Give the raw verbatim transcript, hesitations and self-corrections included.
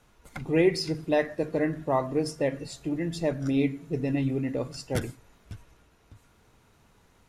Grades reflect the current progress that students have made within a unit of study.